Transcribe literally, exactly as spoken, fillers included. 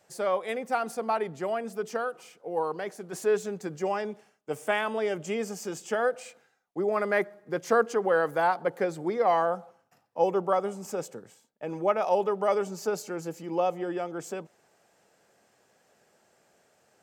So anytime somebody joins the church or makes a decision to join the family of Jesus' church, we want to make the church aware of that because we are older brothers and sisters. And what are older brothers and sisters if you love your younger siblings?